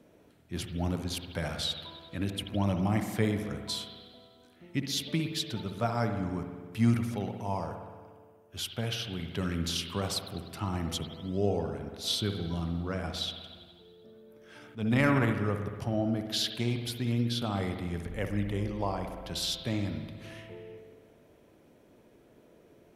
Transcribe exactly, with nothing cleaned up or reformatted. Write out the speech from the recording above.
is one of his best, and it's one of my favorites. It speaks to the value of beautiful art, especially during stressful times of war and civil unrest. The narrator of the poem escapes the anxiety of everyday life to stand